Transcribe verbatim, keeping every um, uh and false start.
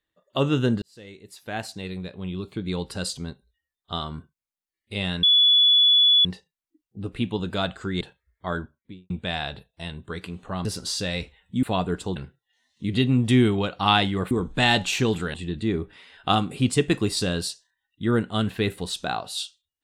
other than to say it's fascinating that when you look through the Old Testament, um, and, and the people that God created are being bad and breaking promises, it doesn't say, you father told him, you didn't do what I, your, your bad children, you to do. Um, he typically says, you're an unfaithful spouse.